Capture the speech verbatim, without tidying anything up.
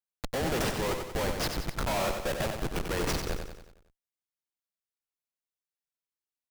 Only scored points with cars that entered the race.